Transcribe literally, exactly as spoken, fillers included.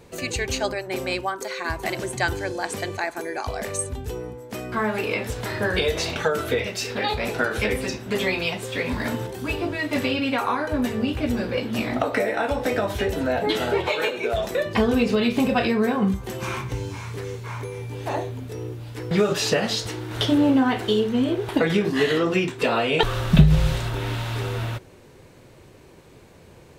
future children they may want to have, and it was done for less than five hundred dollars. Carly, it's perfect. It's perfect. It's perfect. Perfect. It's the, the dreamiest dream room. We could move the baby to our room and we could move in here. Okay, I don't think I'll fit in that uh, room though. Eloise, what do you think about your room? You obsessed? Can you not even? Are you literally dying?